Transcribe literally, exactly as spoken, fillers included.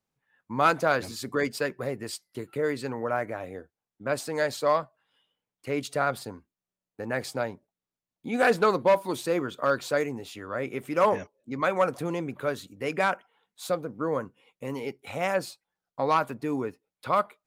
Montage. This is a great segment. Hey, this carries into what I got here. Best thing I saw, Tage Thompson the next night. You guys know the Buffalo Sabres are exciting this year, right? If you don't, yeah. you might want to tune in because they got something brewing, and it has a lot to do with Tuck